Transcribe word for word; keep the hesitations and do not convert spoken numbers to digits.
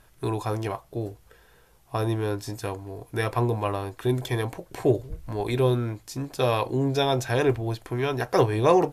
으로 가는 게 맞고, 아니면 진짜 뭐 내가 방금 말한 그랜드 캐니언 폭포 뭐 이런 진짜 웅장한 자연을 보고 싶으면 약간 외곽으로